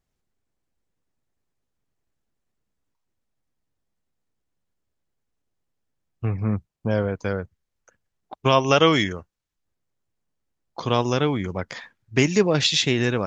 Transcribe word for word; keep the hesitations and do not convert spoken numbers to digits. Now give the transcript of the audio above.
Hı hı. Evet, evet. Kurallara uyuyor. Kurallara uyuyor bak. Belli başlı şeyleri var.